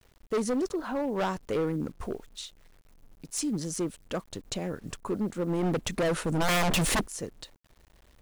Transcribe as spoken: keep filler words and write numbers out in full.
There's a little hole right there in the porch. It seems as if Doctor Tarrant couldn't remember to go for the man to fix it.